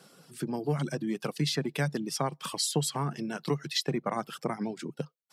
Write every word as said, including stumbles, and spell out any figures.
في موضوع الأدوية ترى في الشركات اللي صار تخصصها إنها تروح وتشتري براءات اختراع موجودة،